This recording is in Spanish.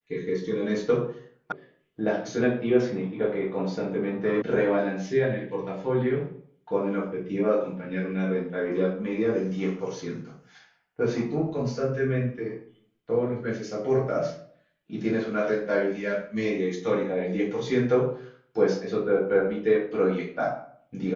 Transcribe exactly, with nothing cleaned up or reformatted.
que gestionan esto. La gestión activa significa que constantemente rebalancean el portafolio con el objetivo de acompañar una rentabilidad media del diez por ciento. Entonces, si tú constantemente todos los meses aportas y tienes una rentabilidad media histórica del diez por ciento, pues eso te permite proyectar, digamos.